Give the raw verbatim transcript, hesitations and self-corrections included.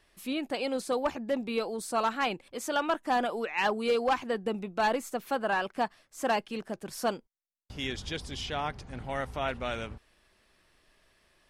fiinta inuusan wax dembiya uusan lahayn islamarkaana uu caawiyey waaxda dembi baarista federaalka saraakiil ka tirsan. He is just as shocked and horrified by the